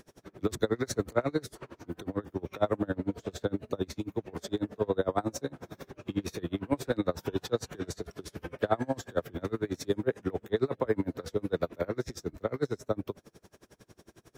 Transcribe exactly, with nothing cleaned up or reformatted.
Los carriles centrales, sin temor a equivocarme, un sesenta y cinco por ciento de avance, y seguimos en las fechas que les especificamos, que a finales de diciembre lo que es la pavimentación de laterales y centrales están